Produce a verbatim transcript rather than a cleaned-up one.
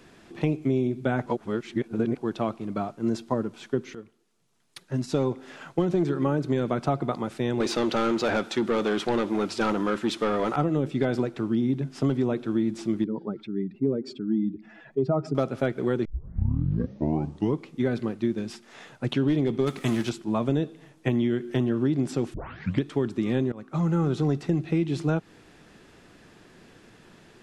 paint me back over that we're talking about in this part of Scripture. And so one of the things it reminds me of, I talk about my family sometimes. I have two brothers. One of them lives down in Murfreesboro. And I don't know if you guys like to read. Some of you like to read. Some of you don't like to read. He likes to read. He talks about the fact that where the book, you guys might do this, like you're reading a book and you're just loving it, and you're and you're reading so far, you get towards the end, you're like, oh no, there's only ten pages left.